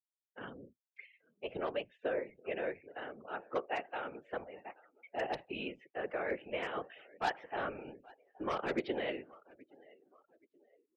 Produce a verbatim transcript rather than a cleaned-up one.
um, economics. So, you know, um, I've got that um, somewhere back uh, a few years ago now, but um, my originated